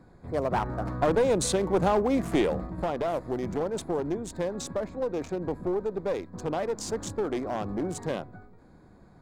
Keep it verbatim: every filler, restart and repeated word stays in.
feel about them. Are they in sync with how we feel? Find out when you join us for a News ten special edition before the debate tonight at six thirty on News ten.